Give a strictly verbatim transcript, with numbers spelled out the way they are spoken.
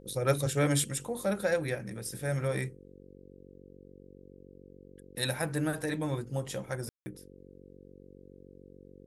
خارقة شوية، مش مش قوة خارقة قوي يعني، بس فاهم اللي هو ايه، إلى حد ما تقريبا ما بتموتش أو حاجة زي كده.